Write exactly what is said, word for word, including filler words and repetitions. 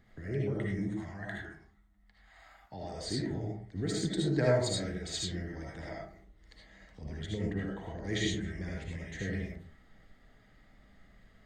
right? Working with record. All else equal, the risk to the downside in a scenario like that. Well, there's no direct correlation between management and trading.